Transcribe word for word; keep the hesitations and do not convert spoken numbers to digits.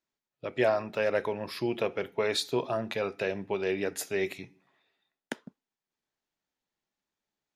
La pianta era conosciuta per questo anche al tempo degli Aztechi.